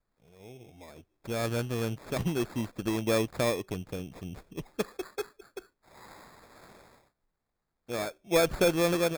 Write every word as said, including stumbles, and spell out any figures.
Oh my god, I remember when Samus used to be in world title contention. Right, what episode are we on again?